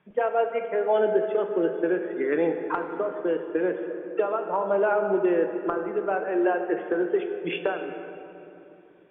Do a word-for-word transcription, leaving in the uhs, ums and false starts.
جوز یک حیوان بسیار پر استرسیه، یعنی حساس به استرس. جوز حامله هم بوده، مزید بر علت استرسش بیشتر بود.